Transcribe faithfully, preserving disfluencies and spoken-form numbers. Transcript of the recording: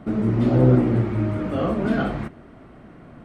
Oh, wow.